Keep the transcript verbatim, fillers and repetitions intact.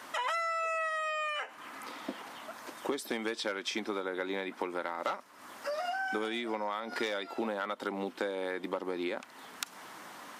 Questo invece è il recinto delle galline di Polverara, dove vivono anche alcune anatre mute di Barberia.